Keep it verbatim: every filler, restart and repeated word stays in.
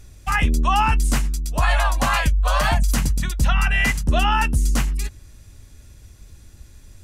White butts! White on white butts! Teutonic butts!